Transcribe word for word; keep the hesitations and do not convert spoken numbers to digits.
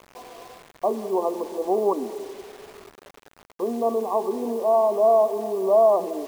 أيها المسلمون، إن من عظيم آلاء الله